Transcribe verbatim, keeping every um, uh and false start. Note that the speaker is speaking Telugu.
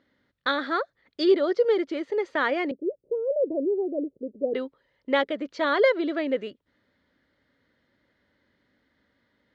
ఆహా! ఈరోజు మీరు చేసిన సాయానికి చాలా ధన్యవాదాలు స్మిత్ గారు. నాకది చాలా విలువైనది.